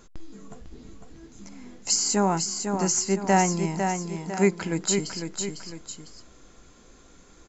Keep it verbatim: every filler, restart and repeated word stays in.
все до свидания выключись